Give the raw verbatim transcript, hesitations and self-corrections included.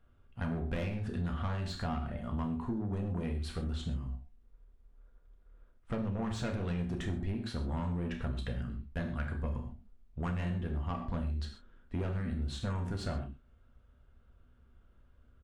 I will bathe in the high sky among cool wind waves from the snow. From the more southerly of the two peaks, a long ridge comes down, bent like a bow, one end in the hot plains, the other in the snow of the summit.